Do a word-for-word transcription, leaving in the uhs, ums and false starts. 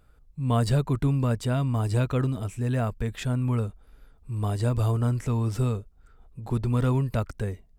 माझ्या कुटुंबाच्या माझ्याकडून असलेल्या अपेक्षांमुळं माझ्या भावनांचं ओझं गुदमरवून टाकतंय.